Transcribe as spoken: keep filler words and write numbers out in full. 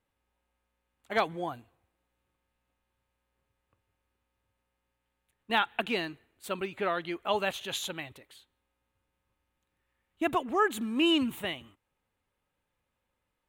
I got one. Now, again, somebody could argue, oh, that's just semantics. Yeah, but words mean things.